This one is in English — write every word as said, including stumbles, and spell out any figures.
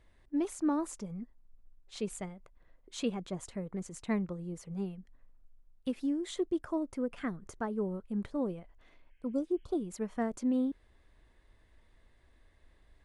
"Miss Marston," she said. She had just heard Missus Turnbull use her name. "If you should be called to account by your employer, will you please refer to me?"